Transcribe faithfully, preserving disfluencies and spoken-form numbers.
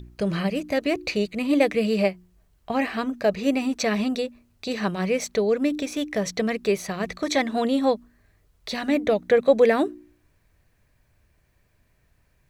तुम्हारी तबीयत ठीक नहीं लग रही है और हम कभी नहीं चाहेंगे कि हमारे स्टोर में किसी कस्टमर के साथ कुछ अनहोनी हो। क्या मैं डॉक्टर को बुलाऊँ?